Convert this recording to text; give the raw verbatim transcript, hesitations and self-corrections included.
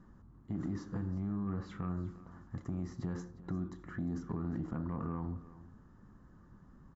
It is a new restaurant. I think it's just two to three years old if I'm not wrong.